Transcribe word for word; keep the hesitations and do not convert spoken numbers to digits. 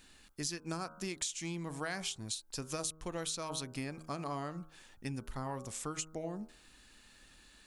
Is it not the extreme of rashness to thus put ourselves again unarmed in the power of the firstborn?